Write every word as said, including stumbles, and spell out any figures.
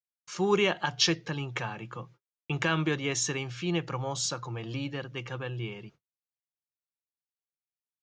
Furia accetta l'incarico, in cambio di essere infine promossa come leader dei Cavalieri.